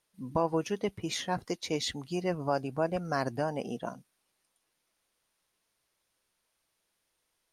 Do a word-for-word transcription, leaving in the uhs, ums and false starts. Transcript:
با وجود پیشرفت چشمگیر والیبال مردان ایران